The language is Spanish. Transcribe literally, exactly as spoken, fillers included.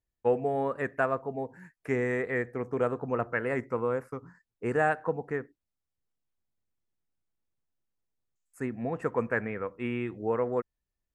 cómo estaba como que eh, estructurado como la pelea y todo eso. Era como que, sí, mucho contenido. Y World of Warcraft